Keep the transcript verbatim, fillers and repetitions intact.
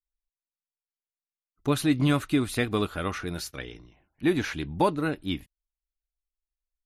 После дневки у всех было хорошее настроение. Люди шли бодро и